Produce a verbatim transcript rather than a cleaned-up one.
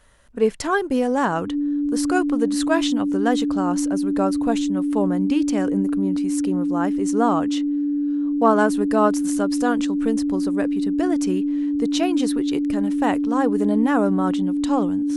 But if time be allowed, the scope of the discretion of the leisure class as regards question of form and detail in the community's scheme of life is large, while as regards the substantial principles of reputability, the changes which it can effect lie within a narrow margin of tolerance.